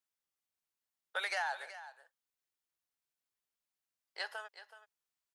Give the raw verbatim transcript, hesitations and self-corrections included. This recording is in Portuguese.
Tô ligado. Eu também, eu também.